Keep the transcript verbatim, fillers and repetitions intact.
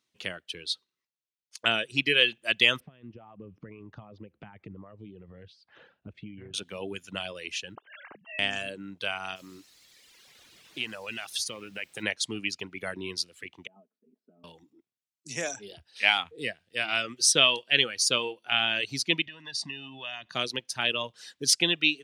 characters. Uh, he did a, a damn fine job of bringing Cosmic back in the Marvel Universe a few years ago with Annihilation. And, um, you know, enough so that like the next movie is going to be Guardians of the freaking Galaxy. So, yeah. Yeah. Yeah. Yeah. Yeah. Um, so anyway, so uh, he's going to be doing this new uh, Cosmic title. It's going to be,